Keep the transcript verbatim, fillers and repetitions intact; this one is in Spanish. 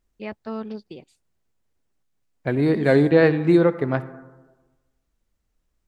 Lea todos los días. La, li- la Biblia es el libro que más